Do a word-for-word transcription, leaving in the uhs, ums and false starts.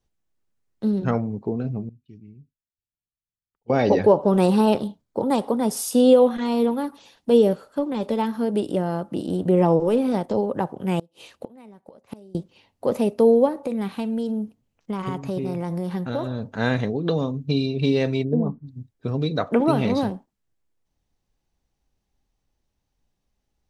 Ừ. Không, cuốn đó không chưa biết. Của ai vậy? Của, của cuốn này hay, cuốn này cuốn này siêu hay luôn á. Bây giờ khúc này tôi đang hơi bị ờ, bị bị rối hay là tôi đọc cuốn này. Cuốn này là của thầy của thầy tu á, tên là Haemin, Hi, là thầy hi. này là người Hàn Quốc. À, à Hàn Quốc đúng không? Hi Hi Emin đúng Ừ, không? Tôi không biết đọc đúng tiếng rồi, Hàn đúng sao. rồi.